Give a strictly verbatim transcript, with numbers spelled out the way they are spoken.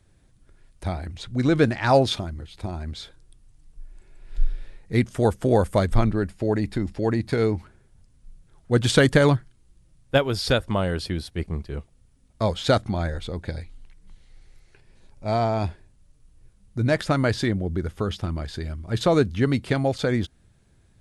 times. We live in Alzheimer's times. eight four four, five hundred, forty-two forty-two. What'd you say, Taylor? That was Seth Meyers he was speaking to. Oh, Seth Meyers. Okay. Uh, the next time I see him will be the first time I see him. I saw that Jimmy Kimmel said he's